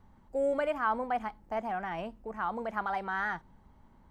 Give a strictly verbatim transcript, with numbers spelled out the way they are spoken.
กูไม่ได้ถามมึงไปไปแถวไหนกูถามว่ามึงไปทำอะไรมา